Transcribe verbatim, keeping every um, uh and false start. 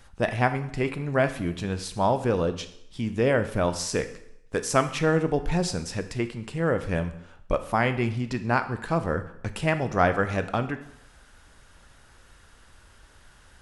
that having taken refuge in a small village, he there fell sick, that some charitable peasants had taken care of him, but finding he did not recover, a camel driver had under